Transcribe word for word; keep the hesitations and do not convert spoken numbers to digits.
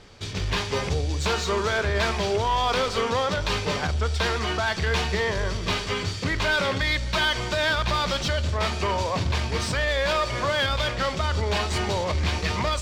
The hoses are ready and the water's running. We'll have to turn back again. We better meet back there by the church front door. We'll say a prayer, then come back once more. It must